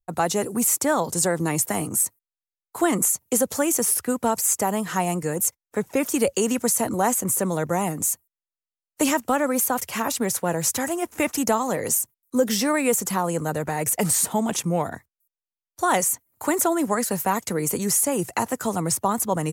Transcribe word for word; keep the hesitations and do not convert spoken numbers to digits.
budget, we still deserve nice things. Quince is a place to scoop up stunning high-end goods for fifty to eighty percent less than similar brands. They have buttery soft cashmere sweaters starting at fifty dollars, luxurious Italian leather bags, and so much more. Plus, Quince only works with factories that use safe, ethical, and responsible manufacturing.